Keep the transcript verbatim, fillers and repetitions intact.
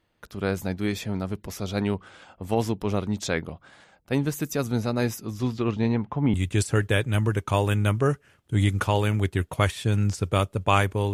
które znajduje się na wyposażeniu wozu pożarniczego. Ta inwestycja związana jest z uzdrożnieniem komisji. You just heard that number, the call-in number. You can call in with your questions about the Bible.